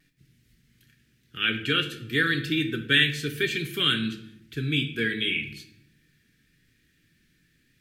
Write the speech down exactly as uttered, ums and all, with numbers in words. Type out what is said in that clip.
I've just guaranteed the bank sufficient funds to meet their needs.